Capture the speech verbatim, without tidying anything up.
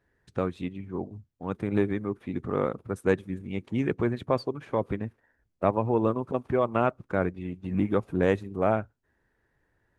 Nostalgia de jogo. Ontem eu levei meu filho pra, pra cidade vizinha aqui e depois a gente passou no shopping, né? Tava rolando um campeonato, cara, de, de League of Legends lá.